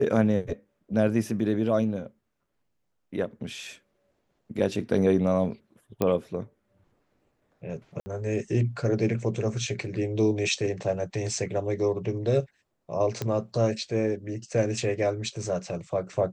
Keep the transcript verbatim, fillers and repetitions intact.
E, hani neredeyse birebir aynı yapmış. Gerçekten yayınlanan fotoğrafla. Evet, ben hani ilk kara delik fotoğrafı çekildiğinde onu işte internette, Instagram'da gördüğümde altına hatta işte bir iki tane şey gelmişti zaten. Farklı farklı